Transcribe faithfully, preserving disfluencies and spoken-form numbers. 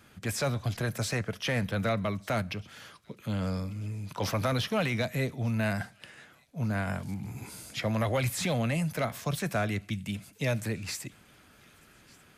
piazzato col trentasei per cento e andrà al ballottaggio eh, confrontandosi con la Lega, è una, una, diciamo una coalizione tra Forza Italia e P D e altre liste.